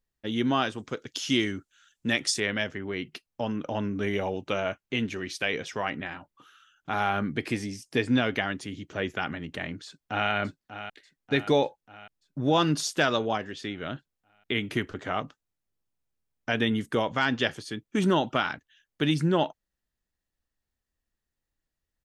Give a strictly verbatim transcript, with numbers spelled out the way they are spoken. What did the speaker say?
you might as well put the Q next to him every week on on the old uh, injury status right now, um, because he's there's no guarantee he plays that many games. Um, uh, they've got uh, one stellar wide receiver in Cooper Kupp, and then you've got Van Jefferson, who's not bad, but he's not